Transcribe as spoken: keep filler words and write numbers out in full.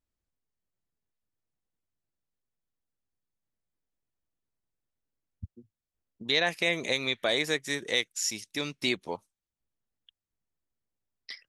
Vieras que en, en mi país exi- existe un tipo